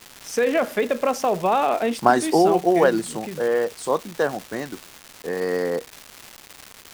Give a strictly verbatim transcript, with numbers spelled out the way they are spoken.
seja feita para salvar a instituição. Mas, ô, ô Ellison, é, só te interrompendo, é,